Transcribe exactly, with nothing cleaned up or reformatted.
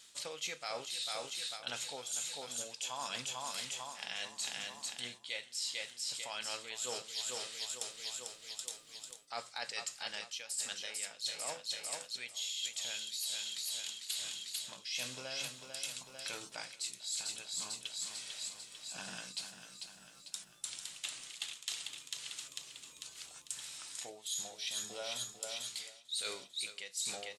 told you about, about and of course, and of course, more time, time, time, and and you get get the final result. result, result, result, result. I've added an adjustment layer as well, which turns motion blur. Go back to standard mode, and and and force motion blur, so it gets more